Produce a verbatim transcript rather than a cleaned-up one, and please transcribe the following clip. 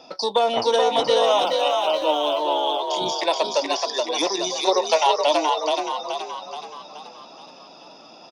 昨晩ぐらいまではあの気にしてなかったんですけど、夜にじ頃からだんだん